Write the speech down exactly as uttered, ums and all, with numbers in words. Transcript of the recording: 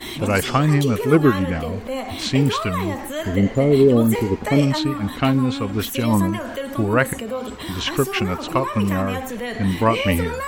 But I find him at liberty now, it seems to me, is entirely owing to the clemency and kindness of this gentleman who reckoned the description at Scotland Yard and brought me here.